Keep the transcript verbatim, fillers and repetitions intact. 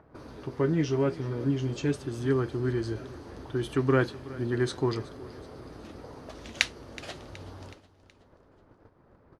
то под них желательно в нижней части сделать вырезы, то есть убрать видели с кожи.